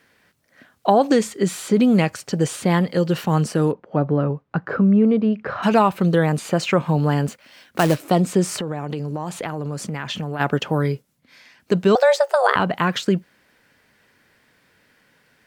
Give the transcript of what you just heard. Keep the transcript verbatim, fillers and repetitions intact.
All this is sitting next to the San Ildefonso Pueblo, a community cut off from their ancestral homelands by the fences surrounding Los Alamos National Laboratory. The builders of the lab actually